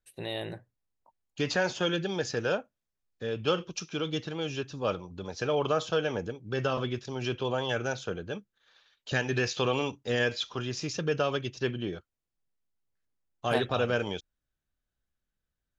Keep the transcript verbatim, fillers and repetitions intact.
üstüne yani. Geçen söyledim mesela. E, dört buçuk euro getirme ücreti vardı mesela. Oradan söylemedim. Bedava getirme ücreti olan yerden söyledim. Kendi restoranın eğer kuryesi ise bedava getirebiliyor. He, Ayrı para vermiyor.